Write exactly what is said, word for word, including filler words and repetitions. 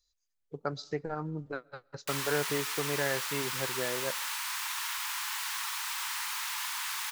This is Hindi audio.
तो कम से कम दस पंद्रह पेज तो मेरा ऐसे ही भर जाएगा।